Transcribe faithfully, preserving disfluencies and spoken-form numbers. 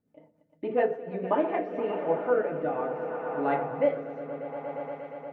Because you might have seen or heard of dogs like this.